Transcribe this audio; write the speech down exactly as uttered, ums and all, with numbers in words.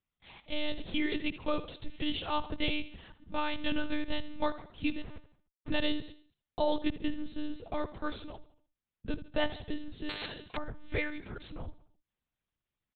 And here is a quote to finish off the day by none other than Mark Cuban. That is, all good businesses are personal. The best businesses are very personal.